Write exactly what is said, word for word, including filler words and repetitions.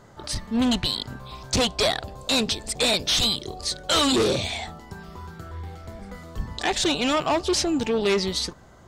Mini beam. Take down engines and shields. Oh yeah! Actually, you know what? I'll just send the dual lasers to